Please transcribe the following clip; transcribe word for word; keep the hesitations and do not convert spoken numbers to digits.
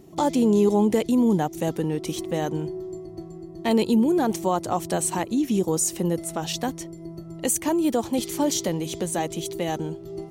Ordinierung der Immunabwehr benötigt werden. Eine Immunantwort auf das H I-Virus findet zwar statt, es kann jedoch nicht vollständig beseitigt werden.